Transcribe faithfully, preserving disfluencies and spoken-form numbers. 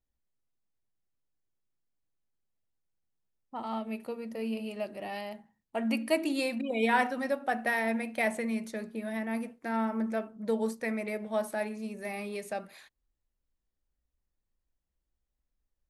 हाँ, मेरे को भी तो यही लग रहा है। और दिक्कत ये भी है यार, तुम्हें तो पता है मैं कैसे नेचर की हूँ, है ना, कितना मतलब दोस्त है मेरे, बहुत सारी चीजें हैं ये सब।